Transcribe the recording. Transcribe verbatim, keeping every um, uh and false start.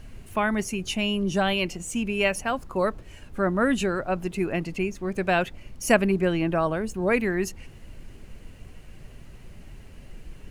Pharmacy chain giant C V S Health Corp for a merger of the two entities worth about seventy billion dollars. Reuters